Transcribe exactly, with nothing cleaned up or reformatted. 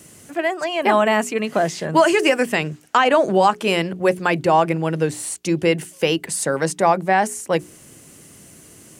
confidently and yeah. no one asks you any questions. Well, here's the other thing. I don't walk in with my dog in one of those stupid fake service dog vests. Like,